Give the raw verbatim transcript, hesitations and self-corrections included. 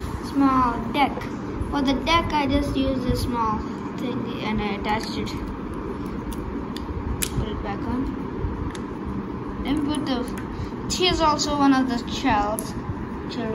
small deck. For the deck, I just used a small thing and I attached it. Put it back on. Then put the. Here's also one of the shells.